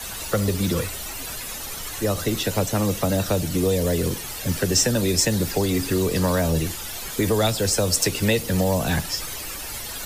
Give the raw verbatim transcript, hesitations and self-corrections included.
from the vidui. And for the sin that we have sinned before you through immorality, we've aroused ourselves to commit immoral acts.